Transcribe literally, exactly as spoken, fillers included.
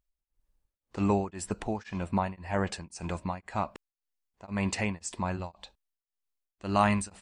The Lord is the portion of mine inheritance and of my cup. Thou maintainest my lot. The lines are